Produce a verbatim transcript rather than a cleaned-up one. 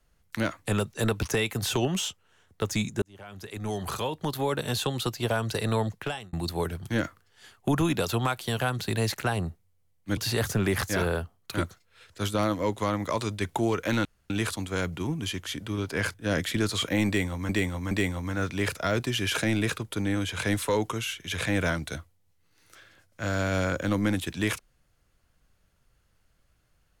Ja. En, dat, en dat betekent soms dat die, dat die ruimte enorm groot moet worden en soms dat die ruimte enorm klein moet worden. Ja. Hoe doe je dat? Hoe maak je een ruimte ineens klein? Met, het is echt een licht ja, uh, truc. Ja. Dat is daarom ook waarom ik altijd decor en een lichtontwerp doe. Dus ik doe dat echt. Ja, ik zie dat als één ding op mijn ding, op mijn ding. Op het moment dat het licht uit is, is geen licht op toneel, is er geen focus, is er geen ruimte. Uh, en op het moment dat je het licht